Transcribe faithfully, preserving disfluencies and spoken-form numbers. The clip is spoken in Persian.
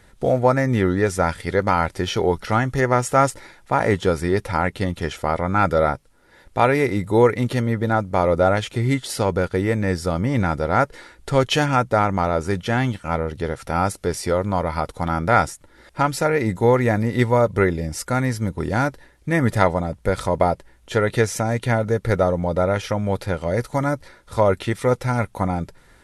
به عنوان نیروی ذخیره به ارتش اوکراین پیوسته است و اجازه ترک این کشور را ندارد. برای ایگور این که می‌بیند برادرش که هیچ سابقه نظامی ندارد تا چه حد در معرض جنگ قرار گرفته است بسیار ناراحت کننده است. همسر ایگور یعنی ایوا بریلینسکا نیز میگوید نمیتواند بخوابد چرا که سعی کرده پدر و مادرش را متقاعد کند خارکیف را ترک کنند